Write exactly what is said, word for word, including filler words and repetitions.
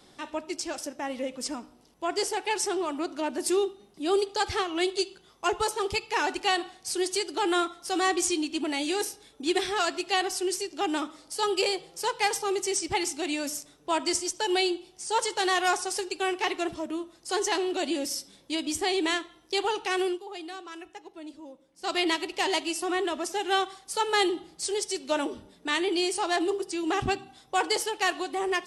प्रत्यक्ष असर पारिरहेको छ। प्रदेश सरकारसँग अनुरोध गर्दछु यौनिक तथा लैङ्गिक अल्पसंख्यकका अधिकार सुनिश्चित गर्न समावेशी नीति बनाइयोस्। विवाह अधिकार सुनिश्चित गर्न संघीय सरकार समक्ष सिफारिस गरियोस्। प्रदेश स्तरमै सचेतना र सशक्तिकरण कार्यक्रमहरू सञ्चालन गरियोस्। यो विषयमा केवल कानुनको होइन मानवताको पनि हो। सबै नागरिकका लागि समान अवसर र सम्मान सुनिश्चित गरौँ। माननीय सभामुख ज्यू मार्फत प्रदेश सरकारको ध्यान